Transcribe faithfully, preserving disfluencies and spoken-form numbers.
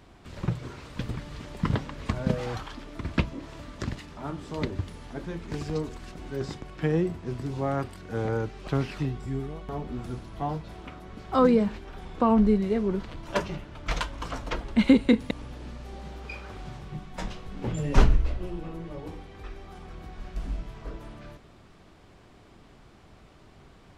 Uh, I'm sorry. I think is your this pay is about uh, thirty euro. Now is it pound? Oh yeah, pound in it, bro. Okay.